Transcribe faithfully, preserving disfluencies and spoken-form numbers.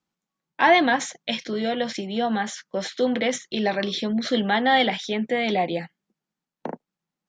Además, estudió los idiomas, costumbres y la religión musulmana de la gente del área.